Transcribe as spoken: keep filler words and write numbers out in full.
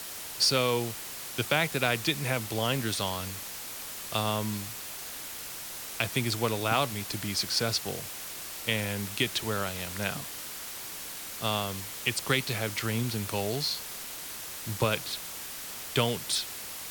So the fact that I didn't have blinders on, um, I think is what allowed me to be successful and get to where I am now. Um, it's great to have dreams and goals, but don't